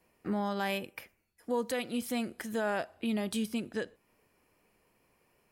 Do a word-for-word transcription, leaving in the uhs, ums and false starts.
more like, well, don't you think that, you know, do you think that